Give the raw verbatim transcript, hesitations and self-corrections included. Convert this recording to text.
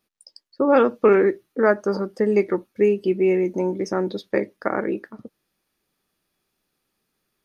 Suve lõpul ületas hotelligrupp riigipiirid ning lisandus Pekka Riga.